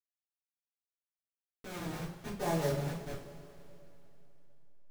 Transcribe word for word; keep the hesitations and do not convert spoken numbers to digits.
一家人。